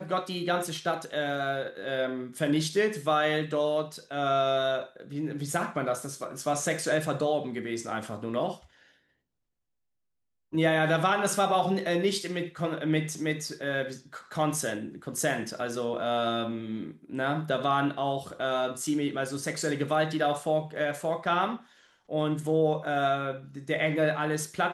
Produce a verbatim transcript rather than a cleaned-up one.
Gott die ganze Stadt äh, ähm, vernichtet, weil dort, äh, wie, wie sagt man das? Das war, es war sexuell verdorben gewesen, einfach nur noch. Ja, ja, da waren, das war aber auch äh, nicht mit, Kon- mit, mit äh, Consent, Consent, also, ähm, ne, da waren auch äh, ziemlich, also sexuelle Gewalt, die da auch vor, äh, vorkam und wo äh, der Engel alles platt